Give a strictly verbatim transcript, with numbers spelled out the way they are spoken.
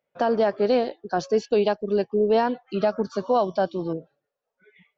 Taldeak ere Gasteizko Irakurle Klubean irakurtzeko hautatu du.